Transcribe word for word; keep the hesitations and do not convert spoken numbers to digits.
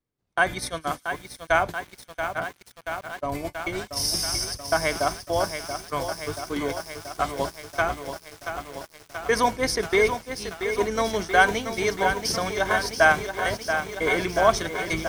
adicionar, adicionar, adicionar, adicionar, dá um ok, carregar foto, pronto, vou escolher a foto. Vocês vão perceber que ele não nos dá nem mesmo a opção de arrastar, né? Ele mostra que a gente